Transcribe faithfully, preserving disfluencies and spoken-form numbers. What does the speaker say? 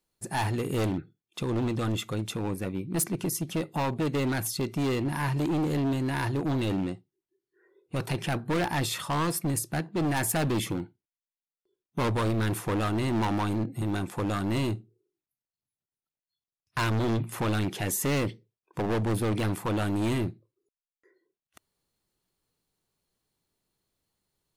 اهل علم، چه علوم دانشگاهی چه حوزوی، مثل کسی که عابد مسجدیه، نه اهل این علمه نه اهل اون علمه. یا تکبر اشخاص نسبت به نسبشون، بابای من فلانه، مامای من فلانه، عموم فلان کسه، بابا بزرگم فلانیه.